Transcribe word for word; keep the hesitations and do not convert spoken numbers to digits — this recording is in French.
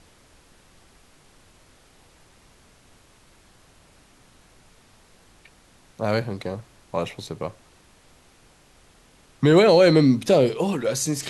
Ah ouais, ok. Ouais, je pensais pas. Mais ouais, ouais, même, putain, euh, oh, le Assassin's Creed